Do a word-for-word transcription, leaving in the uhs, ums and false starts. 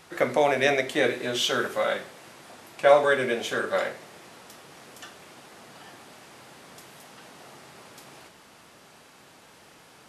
component in the kit is certified, calibrated and certified.